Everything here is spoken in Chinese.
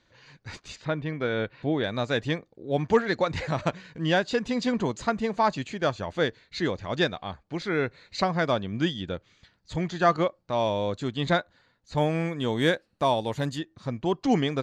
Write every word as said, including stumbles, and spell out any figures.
餐厅的服务员呢在听，我们不是这观点啊，你要先听清楚，餐厅发起去掉小费是有条件的啊，不是伤害到你们的利益的。从芝加哥到旧金山，从纽约到洛杉矶，很多著名的